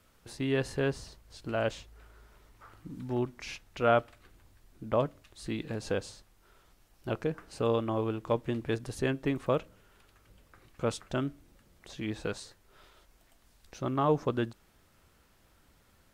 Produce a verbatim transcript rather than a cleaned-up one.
css slash bootstrap dot css. Okay, so now we'll copy and paste the same thing for custom C S S. So now for the